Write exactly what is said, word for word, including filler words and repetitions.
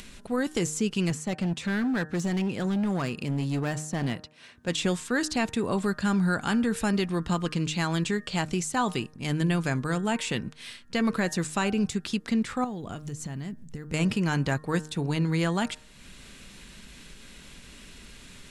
Duckworth is seeking a second term representing Illinois in the U S Senate, but she'll first have to overcome her underfunded Republican challenger, Kathy Salvi, in the November election. Democrats are fighting to keep control of the Senate. They're banking on Duckworth to win re-election.